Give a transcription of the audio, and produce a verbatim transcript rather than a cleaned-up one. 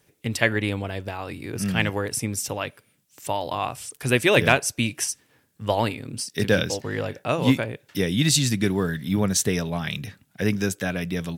integrity and what I value is mm. kind of where it seems to like fall off. Because I feel like yeah. that speaks volumes to it does. People where you're like, oh, you, okay. Yeah, you just used a good word. You want to stay aligned. I think this that idea of